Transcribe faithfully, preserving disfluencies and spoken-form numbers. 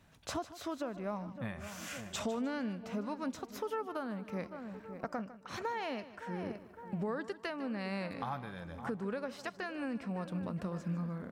첫 소절이요? 네. 저는 대부분 첫 소절보다는 이렇게 약간 하나의 그 월드 때문에 아, 그 노래가 시작되는 경우가 좀 많다고 생각을